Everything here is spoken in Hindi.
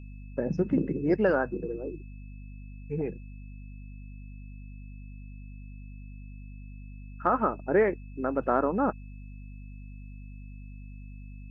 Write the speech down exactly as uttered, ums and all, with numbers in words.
पैसों की ढेर लगा दी मेरे भाई, ढेर। हाँ हाँ, अरे मैं बता रहा हूँ ना।